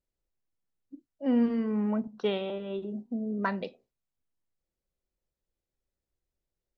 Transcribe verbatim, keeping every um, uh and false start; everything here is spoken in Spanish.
Mm, ok, mande.